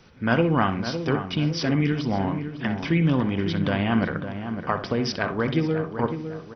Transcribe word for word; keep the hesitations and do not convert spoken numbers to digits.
Metal rungs thirteen centimeters long and three millimeters in diameter are placed at regular or